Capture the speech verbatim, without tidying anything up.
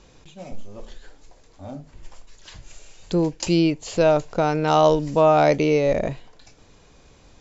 тупица канал баре